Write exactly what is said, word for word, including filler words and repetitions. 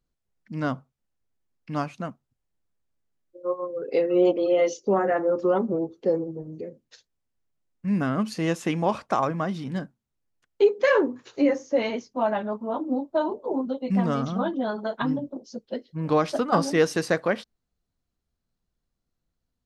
Não, não acho não. Eu, eu iria explorar meu glamour pelo mundo. Não, você ia ser imortal, imagina. Então, ia ser explorar meu glamour pelo mundo, ficar me Não, esbanjando. Ah, não, não, super. não gosto não, você ia ser sequestrado.